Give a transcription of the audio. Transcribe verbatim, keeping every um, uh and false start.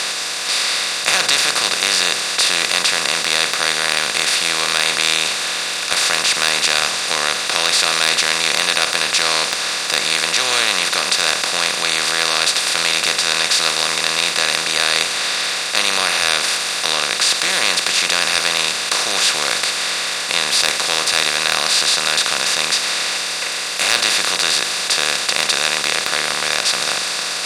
How difficult is it to enter an M B A program if you were maybe a French major or a poli-sci major and you ended up in a job that you've enjoyed and you've gotten to that point where you've realised, for me to get to the next level I'm going to need that M B A, and you might have a lot of experience but you don't have any coursework in, say, qualitative analysis and those kind of things. How difficult is it to, to enter that M B A program without some of that?